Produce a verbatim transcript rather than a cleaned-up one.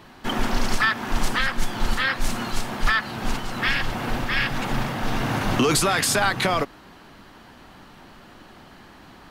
Looks like Sack caught him.